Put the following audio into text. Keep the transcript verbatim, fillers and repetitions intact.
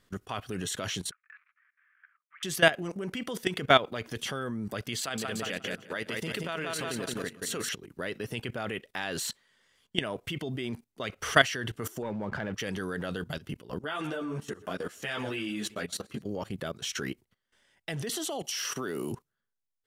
popular discussions, which is that when, when people think about like the term, like the assignment image engine, right, they think about it as something that's created socially, right? They think about it as, you know, people being like pressured to perform one kind of gender or another by the people around them, sort of by their families, by just like people walking down the street. And this is all true,